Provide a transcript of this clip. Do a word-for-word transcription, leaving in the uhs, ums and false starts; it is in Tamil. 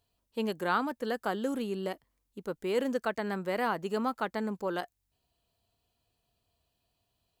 எங்க கிராமத்துல கல்லூரி இல்ல, இப்ப பேருந்து கட்டணம் வேற அதிகமா கட்டணும் போல.